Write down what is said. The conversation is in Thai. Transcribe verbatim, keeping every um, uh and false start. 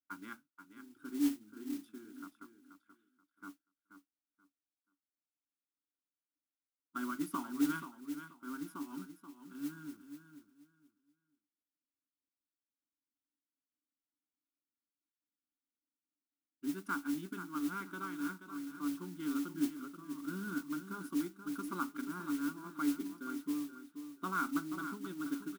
อันเนี้ยอันเนี้ยเคยได้ยินเคยได้ยินชื่อครับครับครับครับครับครับไปวันที่สองดีไหมไปวันที่สองที่สองเออหรือจะจัดอันนี้เป็นวันแรกก็ได้นะตอนช่วงเย็นแล้วก็ดึกแล้วก็เออมันก็สวิตมันก็สลับกันได้นะเพราะว่าไปถึงจะช่วงตลาดมันมันช่วงเย็นมันจะคึก